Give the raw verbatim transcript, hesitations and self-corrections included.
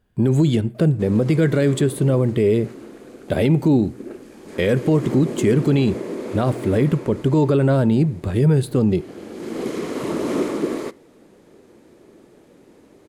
నువ్వు ఎంత నెమ్మదిగా డ్రైవ్ చేస్తున్నావంటే, టైంకు ఎయిర్పోర్ట్‌కు చేరుకుని నా ఫ్లైట్ పట్టుకోగలనా అని భయమేస్తోంది.